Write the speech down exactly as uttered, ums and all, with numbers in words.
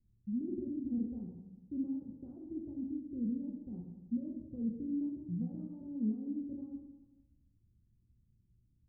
हीं बरी भरता. सुमार सात दिसांची फेरी आसता. लोक पयसुल्ल्यान वरां वरां लायनीक रावन